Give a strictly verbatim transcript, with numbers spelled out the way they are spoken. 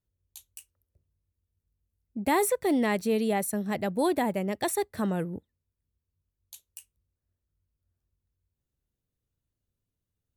Dazukan Najeriya sun haɗa boda da na ƙasar Kamaru.